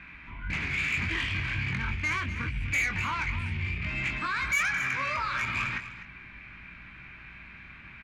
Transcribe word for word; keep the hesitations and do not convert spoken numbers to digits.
Not bad for spare parts.